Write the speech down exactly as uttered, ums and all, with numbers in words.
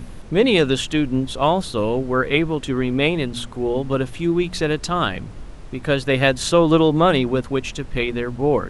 Many of the students also were able to remain in school but a few weeks at a time, because they had so little money with which to pay their board.